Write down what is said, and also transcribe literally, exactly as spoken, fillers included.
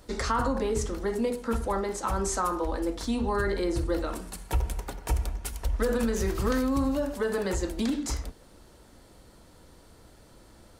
Chicago-based rhythmic performance ensemble, and the key word is rhythm. Rhythm is a groove, rhythm is a beat.